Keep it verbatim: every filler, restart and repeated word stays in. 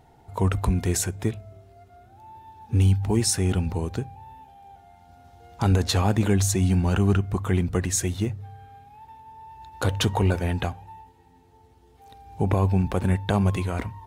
கொடுக்கும் தேசத்தில் நீ போய் சேரும்போது அந்த ஜாதிகள் செய்யும் அருவருப்புகளின்படி செய்ய கற்றுக்கொள்ள வேண்டாம். உபாகம் பதினெட்டாம் அதிகாரம்